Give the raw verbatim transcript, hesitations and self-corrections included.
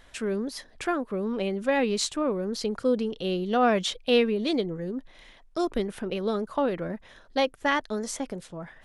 rooms, trunk room, and various storerooms, including a large, airy linen room, opened from a long corridor like that on the second floor.